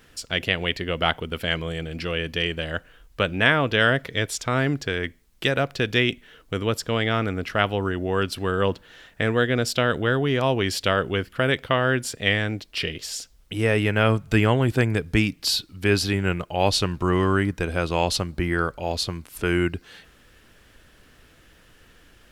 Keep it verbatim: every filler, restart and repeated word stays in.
I can't wait to go back with the family and enjoy a day there. But now, Derek, it's time to get up to date with what's going on in the travel rewards world. And we're going to start where we always start, with credit cards and Chase. Yeah, you know, the only thing that beats visiting an awesome brewery that has awesome beer, awesome food,